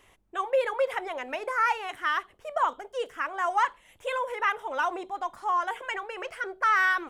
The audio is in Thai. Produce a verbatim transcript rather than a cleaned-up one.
น้องบีน้องบีทำอย่างนั้นไม่ได้ไงคะพี่บอกตั้งกี่ครั้งแล้วว่าที่โรงพยาบาลของเรามีโปรโตคอลแล้วทำไมน้องบีไม่ทำตาม